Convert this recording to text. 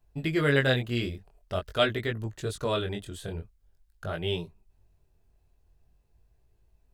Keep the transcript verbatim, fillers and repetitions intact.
ఇంటికి వెళ్ళడానికి Tatkal ticket book చేసుకోవాలని చూసాను కానీ